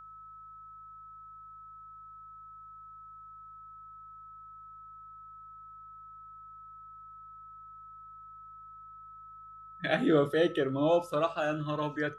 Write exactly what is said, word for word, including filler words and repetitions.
ايوه فاكر، ما هو بصراحه يا نهار ابيض،